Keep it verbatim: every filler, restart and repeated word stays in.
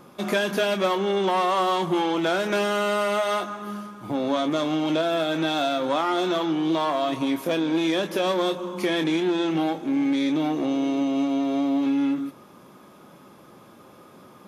كتب الله لنا هو مولانا وعلى الله فليتوكل المؤمنون.